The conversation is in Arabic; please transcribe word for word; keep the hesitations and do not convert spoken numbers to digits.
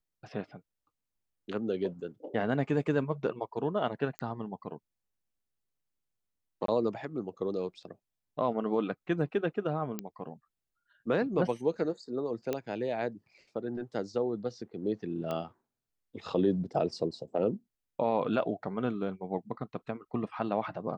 اساسا. جامده جدا. يعني انا كده كده مبدأ المكرونه، انا كده كده هعمل مكرونه. اه انا بحب المكرونه قوي بصراحه. اه، ما انا بقول لك كده كده كده هعمل مكرونه. ما هي بس المبكبكه نفس اللي انا قلت لك عليه عادي، الفرق ان انت هتزود بس كميه ال- الخليط بتاع الصلصه، فاهم؟ اه لا، وكمان ال- المبكبكه انت بتعمل كله في حله واحده بقى.